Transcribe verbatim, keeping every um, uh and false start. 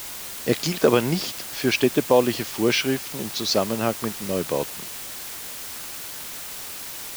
Er gilt aber nicht für städtebauliche Vorschriften im Zusammenhang mit Neubauten.